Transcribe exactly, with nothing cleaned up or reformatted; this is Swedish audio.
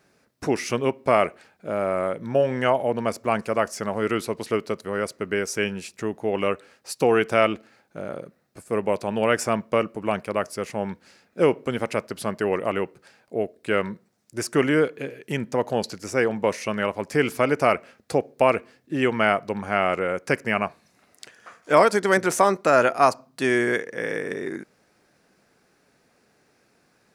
pushen upp här. Eh, många av de mest blankade aktierna har ju rusat på slutet. Vi har ju S B B, Sinch, Truecaller, Storytel. Eh, för att bara ta några exempel på blankade aktier som är upp ungefär trettio procent i år allihop. Och eh, det skulle ju eh, inte vara konstigt i sig om börsen i alla fall tillfälligt här toppar i och med de här eh, teckningarna. Ja, jag tyckte det var intressant där att du... Eh...